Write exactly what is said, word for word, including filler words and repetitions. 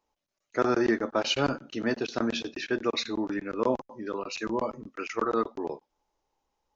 Cada dia que passa, Quimet està més satisfet del seu ordinador i de la seua impressora de color.